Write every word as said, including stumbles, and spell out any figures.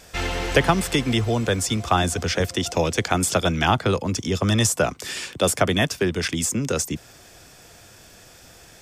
Der Kampf gegen die hohen Benzinpreise beschäftigt heute Kanzlerin Merkel und ihre Minister. Das Kabinett will beschließen, dass die